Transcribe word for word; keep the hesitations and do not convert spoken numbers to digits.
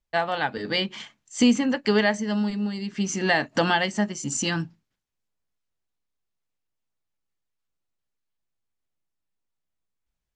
dado a la bebé. Sí, siento que hubiera sido muy, muy difícil a tomar esa decisión.